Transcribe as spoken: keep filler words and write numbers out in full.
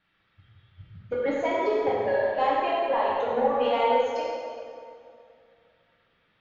The presented method can be applied to more realistic